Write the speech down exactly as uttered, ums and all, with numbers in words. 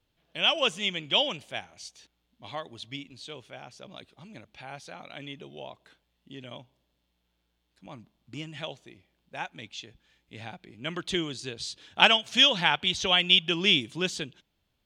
And I wasn't even going fast. My heart was beating so fast. I'm like, I'm going to pass out. I need to walk, you know. Come on, being healthy. That makes you, you happy. Number two is this. I don't feel happy, so I need to leave. Listen,